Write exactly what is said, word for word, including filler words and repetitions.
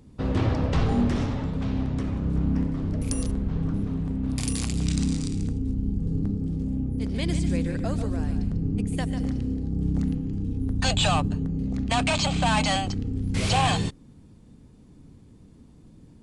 Administrator override accepted. Good job. Now get inside and... Damn!